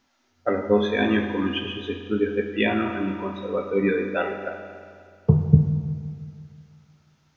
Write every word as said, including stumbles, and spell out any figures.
A los doce años comenzó sus estudios de piano en el Conservatorio de Talca.